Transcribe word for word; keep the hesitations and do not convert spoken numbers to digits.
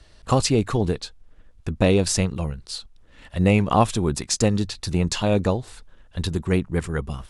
Cartier called it the Bay of Saint Lawrence, a name afterwards extended to the entire Gulf and to the great river above.